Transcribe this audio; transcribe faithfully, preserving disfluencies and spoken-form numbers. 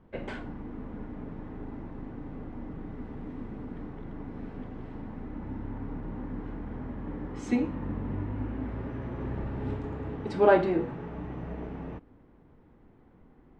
See? It's what I do.